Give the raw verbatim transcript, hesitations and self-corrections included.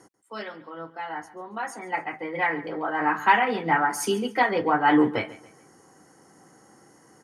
Fueron colocadas bombas en la Catedral de Guadalajara y en la Basílica de Guadalupe.